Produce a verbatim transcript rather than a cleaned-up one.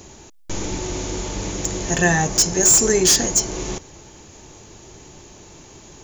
рад тебя слышать